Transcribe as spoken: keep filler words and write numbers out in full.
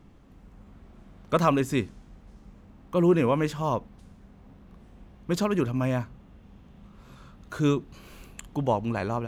ก็ทำเลยสิก็รู้เนี่ยว่าไม่ชอบไม่ชอบแล้วอยู่ทำไมอะคือกูบอกมึงหลายรอบแล้ว